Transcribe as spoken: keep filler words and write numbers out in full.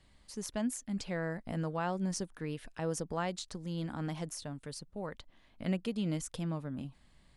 Suspense and terror and the wildness of grief, I was obliged to lean on the headstone for support, and a giddiness came over me.